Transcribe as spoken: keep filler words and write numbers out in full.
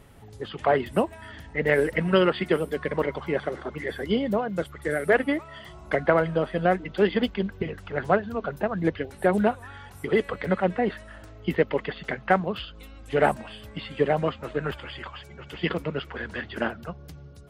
de su país, ¿no? En, el, en uno de los sitios donde tenemos recogidas a las familias allí, ¿no? En una especie de albergue, cantaban el himno nacional. Entonces yo vi que, que, que las madres no cantaban, y le pregunté a una, digo, oye, ¿por qué no cantáis? Y dice, porque si cantamos, lloramos, y si lloramos nos ven nuestros hijos, y nuestros hijos no nos pueden ver llorar, ¿no?